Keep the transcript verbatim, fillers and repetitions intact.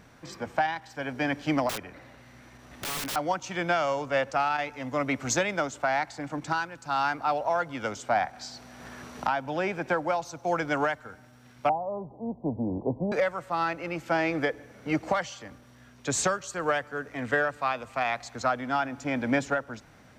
the facts that have been accumulated. I want you to know that I am going to be presenting those facts, and from time to time I will argue those facts. I believe that they're well supported in the record. But I urge each of you, if you ever find anything that you question, to search the record and verify the facts, because I do not intend to misrepresent